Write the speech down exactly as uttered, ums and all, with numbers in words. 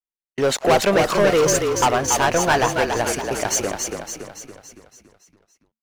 Los cuatro mejores avanzaron a la reclasificación.